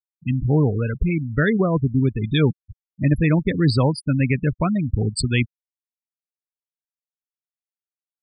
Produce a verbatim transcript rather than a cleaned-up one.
in total that are paid very well to do what they do. And if they don't get results, then they get their funding pulled. So they